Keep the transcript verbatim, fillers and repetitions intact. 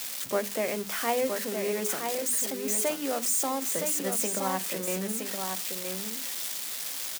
work their entire work careers their entire on this, and you say you have solved this in a single afternoon. In a single afternoon.